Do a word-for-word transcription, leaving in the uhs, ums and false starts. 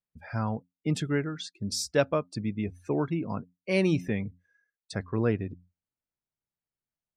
of how integrators can step up to be the authority on anything tech-related.